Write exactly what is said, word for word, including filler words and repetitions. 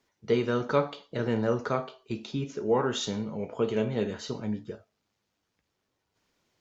Dave Elcock, Ellen Elcock et Keith Watterson ont programmé la version Amiga.